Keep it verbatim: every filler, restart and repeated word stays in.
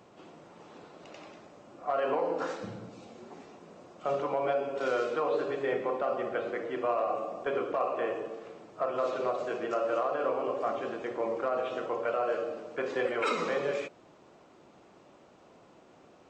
Are loc într-un moment deosebit de important din perspectiva, pe de-o parte, a relației noastre bilaterale, româno-franceze de conlucrare și de cooperare pe teme europene.